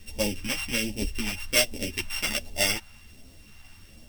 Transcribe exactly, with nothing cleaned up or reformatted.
What is most ways is to inspect and to track all